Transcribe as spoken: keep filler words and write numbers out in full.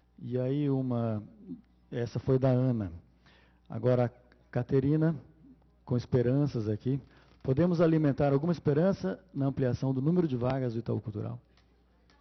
E aí uma, essa foi da Ana. Agora, Caterina, com esperanças aqui. Podemos alimentar alguma esperança na ampliação do número de vagas do Itaú Cultural?